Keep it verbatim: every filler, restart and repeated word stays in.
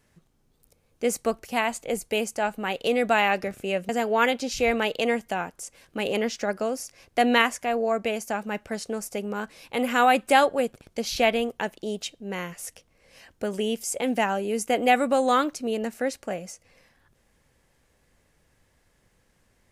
This bookcast is based off my inner biography of, as I wanted to share my inner thoughts, my inner struggles, the mask I wore based off my personal stigma, and how I dealt with the shedding of each mask. Beliefs and values that never belonged to me in the first place.